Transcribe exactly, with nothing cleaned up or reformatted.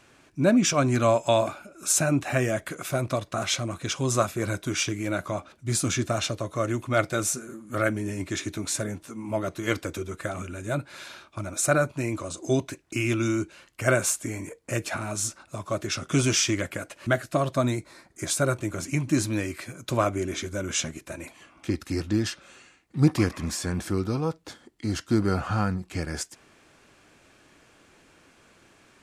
Nem is annyira a szent helyek fenntartásának és hozzáférhetőségének a biztosítását akarjuk, mert ez reményeink és hitünk szerint magától értetődő kell, hogy legyen, hanem szeretnénk az ott élő keresztény egyházakat és a közösségeket megtartani, és szeretnénk az intézményeik továbbélését elősegíteni. Két kérdés. Mit értünk Szentföld alatt, és kb. Hány kereszt